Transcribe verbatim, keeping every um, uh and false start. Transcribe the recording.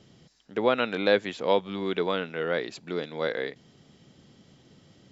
The one on the left is all blue, the one on the right is blue and white, right?